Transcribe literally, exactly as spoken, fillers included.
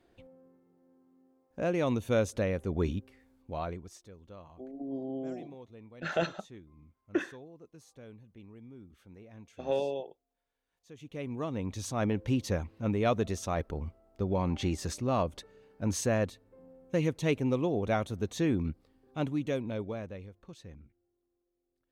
Early on the first day of the week, while it was still dark, Ooh. Mary Magdalene went to the tomb and saw that the stone had been removed from the entrance. Oh. So she came running to Simon Peter and the other disciple, the one Jesus loved, and said, "They have taken the Lord out of the tomb, and we don't know where they have put him."